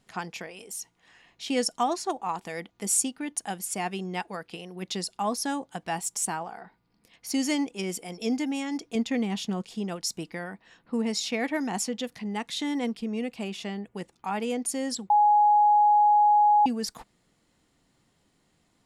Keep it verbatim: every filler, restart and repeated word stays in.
countries. She has also authored The Secrets of Savvy Networking, which is also a bestseller. Susan is an in-demand international keynote speaker who has shared her message of connection and communication with audiences. She was